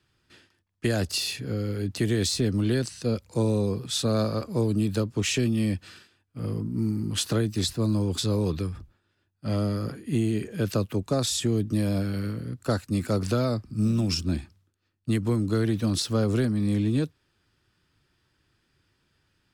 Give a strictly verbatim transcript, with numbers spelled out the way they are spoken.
пять-семь лет о, о недопущении строительства новых заводов. И этот указ сегодня как никогда нужный. Не будем говорить, он своевременный или нет.